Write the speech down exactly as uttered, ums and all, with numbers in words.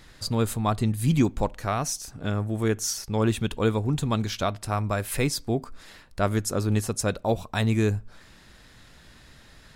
Das neue Format, den Videopodcast, äh, wo wir jetzt neulich mit Oliver Huntemann gestartet haben bei Facebook. Da wird es also in nächster Zeit auch einige